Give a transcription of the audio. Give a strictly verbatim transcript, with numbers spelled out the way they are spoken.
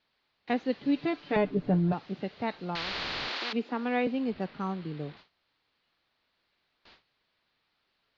As the Twitter thread is a, lo- is a tad long, we'll be summarizing his account below.